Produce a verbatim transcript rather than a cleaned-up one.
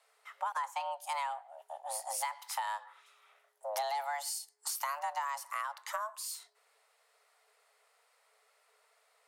Well, I think, you know, Zepta delivers standardized outcomes